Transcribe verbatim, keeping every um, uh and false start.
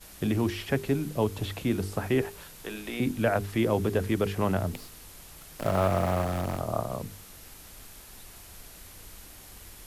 اللي هو الشكل أو التشكيل الصحيح اللي لعب فيه أو بدأ فيه برشلونة أمس. آه